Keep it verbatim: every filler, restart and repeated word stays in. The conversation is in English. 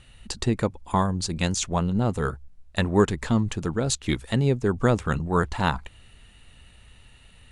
to take up arms against one another, and were to come to the rescue if any of their brethren were attacked.